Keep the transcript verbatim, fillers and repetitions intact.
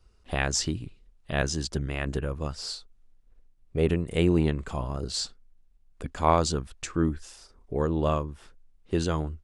Has he, as is demanded of us, made an alien cause, the cause of truth or love, his own?